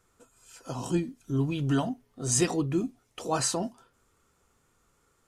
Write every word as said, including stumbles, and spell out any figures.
Rue Louis Blanc, zéro deux, trois cents